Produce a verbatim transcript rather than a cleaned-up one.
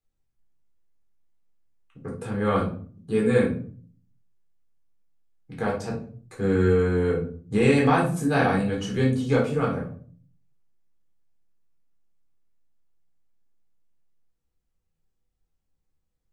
그렇다면 얘는 그러니까 자, 그 얘만 쓰나요? 아니면 주변 기기가 필요하나요?